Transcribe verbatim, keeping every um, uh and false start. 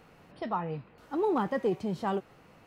ဖြစ်ပါတယ်အမှုမှာတက်တည်ထင်ရှားလို့